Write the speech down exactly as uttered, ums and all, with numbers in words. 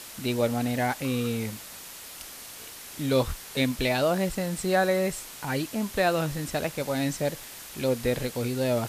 De igual manera, eh, los empleados esenciales, hay empleados esenciales que pueden ser los de recogido de